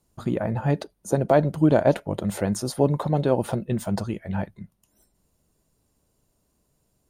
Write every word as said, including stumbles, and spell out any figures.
Infanterieeinheit, seine beiden Brüder Edward und Francis wurden Kommandeure von Infanterieeinheiten.